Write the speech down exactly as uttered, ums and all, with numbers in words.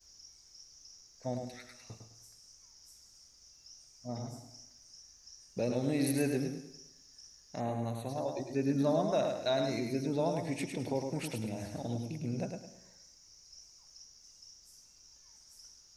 Kontra. Aha. Ben onu izledim. Ondan sonra izlediğim zaman da yani izlediğim zaman da küçüktüm, korkmuştum yani onun filminde de.